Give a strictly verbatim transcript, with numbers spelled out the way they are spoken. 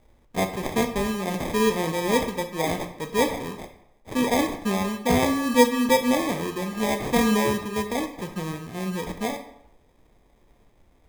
After thinking and seeing Elizabeth left the dishes, she asked him why he didn't get married and have someone to look after him and his pets.